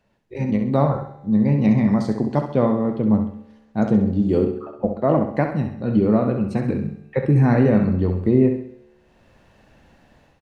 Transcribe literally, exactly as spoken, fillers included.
Cái những đó, những cái nhãn hàng nó sẽ cung cấp cho cho mình. Đó, thì mình chỉ dựa một, đó là một cách nha, đó dựa đó để mình xác định. Cách thứ hai là mình dùng cái